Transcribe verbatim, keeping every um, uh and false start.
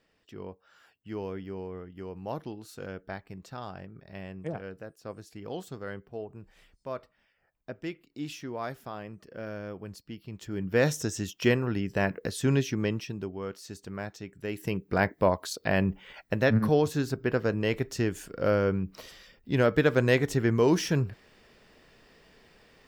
your your your your models uh, back in time, and yeah. uh, that's obviously also very important. But a big issue I find uh, when speaking to investors is generally that as soon as you mention the word systematic, they think black box, and and that mm-hmm. causes a bit of a negative, um, you know, a bit of a negative emotion.